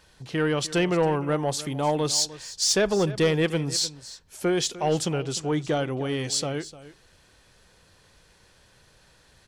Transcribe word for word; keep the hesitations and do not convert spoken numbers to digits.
Kyrios Demeter and Ramos Vinolis. Seville and Dan Evans, first alternate as we go to air. So